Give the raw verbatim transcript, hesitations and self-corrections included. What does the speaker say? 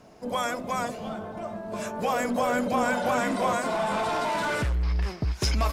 Wine, wine, wine, wine, wine, wine, wine. My